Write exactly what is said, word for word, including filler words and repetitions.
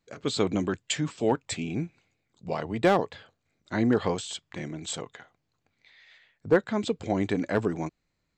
episode number two fourteen, Why We Doubt. I'm your host, Damon Soka. There comes a point in everyone's